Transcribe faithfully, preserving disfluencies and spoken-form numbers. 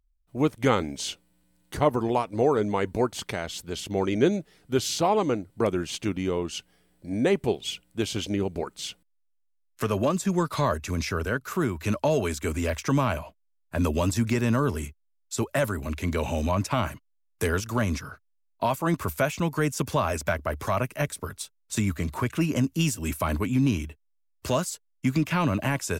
with guns. Covered a lot more in my Bortzcast this morning in the Solomon Brothers Studios, Naples. This is Neil Bortz. For the ones who work hard to ensure their crew can always go the extra mile, and the ones who get in early so everyone can go home on time, there's Grainger, offering professional-grade supplies backed by product experts so you can quickly and easily find what you need. Plus, you can count on access